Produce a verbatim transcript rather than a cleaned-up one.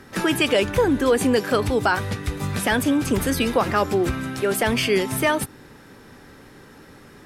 推荐给更多新的客户吧。详情请咨询广告部，邮箱是 sales。